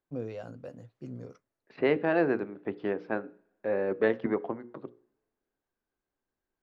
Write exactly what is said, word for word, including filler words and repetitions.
yani beni. Bilmiyorum. Şey falan dedim mi peki sen, e, belki bir komik bulur.